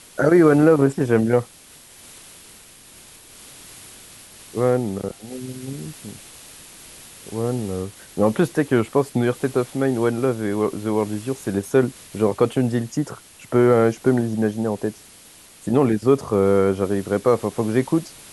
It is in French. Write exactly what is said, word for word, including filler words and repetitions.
Ah oui, One Love aussi, j'aime bien. One Love. One Love. Mais en plus, tu sais que je pense New York State of Mind, One Love et Wo- The World Is Yours, c'est les seuls. Genre, quand tu me dis le titre, je peux, euh, je peux me les imaginer en tête. Sinon, les autres, euh, j'arriverai pas. Enfin, faut que j'écoute.